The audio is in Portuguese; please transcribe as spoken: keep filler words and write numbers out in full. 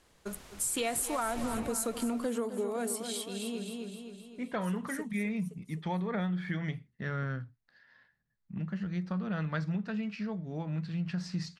Se é suave uma pessoa que nunca jogou assistir. Então, eu nunca joguei e tô adorando o filme. Eu nunca joguei e tô adorando, mas muita gente jogou, muita gente assistiu.